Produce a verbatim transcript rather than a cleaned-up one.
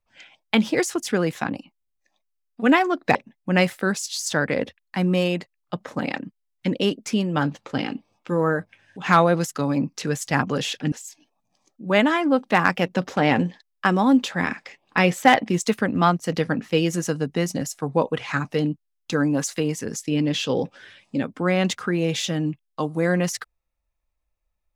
And here's what's really funny. When I look back, when I first started, I made a plan, an eighteen-month plan for how I was going to establish. When I look back at the plan, I'm on track. I set these different months and different phases of the business for what would happen during those phases. The initial, you know, brand creation, awareness,